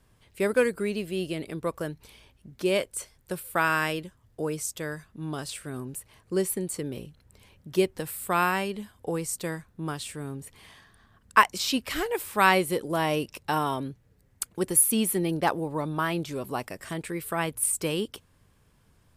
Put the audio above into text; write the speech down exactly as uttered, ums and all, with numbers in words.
If you ever go to Greedy Vegan in Brooklyn, get the fried oyster mushrooms. Listen to me. Get the fried oyster mushrooms. I, she kind of fries it like um, with a seasoning that will remind you of like a country fried steak.